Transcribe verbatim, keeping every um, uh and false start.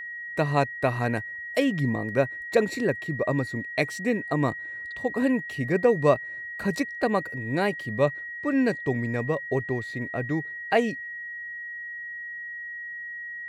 ꯇꯍꯥ-ꯇꯍꯥꯅ ꯑꯩꯒꯤ ꯃꯥꯡꯗ ꯆꯪꯁꯤꯜꯂꯛꯈꯤꯕ ꯑꯃꯁꯨꯡ ꯑꯦꯛꯁꯤꯗꯦꯟꯠ ꯑꯃ ꯊꯣꯛꯍꯟꯈꯤꯒꯗꯧꯕ ꯈꯖꯤꯛꯇꯃꯛ ꯉꯥꯏꯈꯤꯕ ꯄꯨꯟꯅ ꯇꯣꯡꯃꯤꯟꯅꯕ ꯑꯣꯇꯣꯁꯤꯡ ꯑꯗꯨ ꯑꯩ